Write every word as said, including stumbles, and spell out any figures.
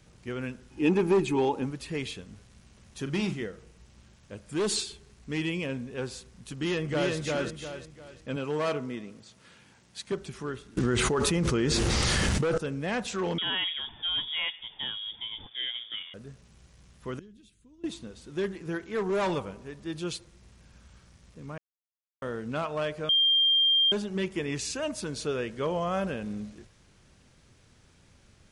given an individual invitation to be here at this meeting and as to be in God's church and at a lot of meetings. Skip to verse, verse fourteen, please. But the natural for they're just foolishness. They're they're irrelevant. They just they might are not like them. It doesn't make any sense, and so they go on and